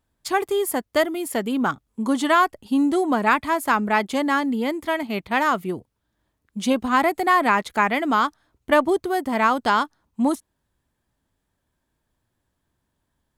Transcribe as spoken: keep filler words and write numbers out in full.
છથી સત્તરમી સદીમાં ગુજરાત હિંદુ મરાઠા સામ્રાજ્યના નિયંત્રણ હેઠળ આવ્યું, જે ભારતના રાજકારણમાં પ્રભુત્વ ધરાવતા મુસ્લિમ